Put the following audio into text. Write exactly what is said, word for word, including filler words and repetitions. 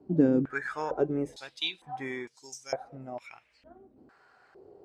Le bureau administratif du gouvernorat.